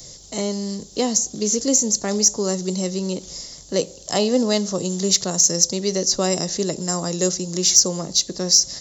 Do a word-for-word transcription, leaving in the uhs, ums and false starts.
And yes, basically since primary school I've been having it. Like I even went for English classes. Maybe that's why I feel like now I love English so much, because